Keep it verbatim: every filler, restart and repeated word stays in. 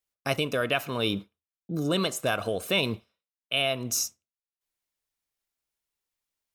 I think there are definitely limits to that whole thing. And